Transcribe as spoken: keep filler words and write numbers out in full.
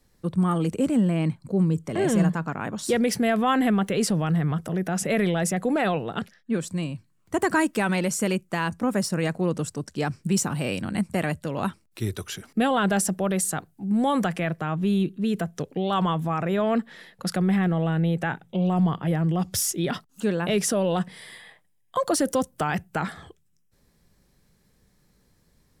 mallit edelleen kummittelee mm. siellä takaraivossa. Ja miksi meidän vanhemmat ja isovanhemmat oli taas erilaisia kuin me ollaan. Just niin. Tätä kaikkea meille selittää professori ja kulutustutkija Visa Heinonen. Tervetuloa. Kiitoksia. Me ollaan tässä podissa monta kertaa vi- viitattu laman varjoon, koska mehän ollaan niitä lama-ajan lapsia. Kyllä. Eikö olla? Onko se totta, että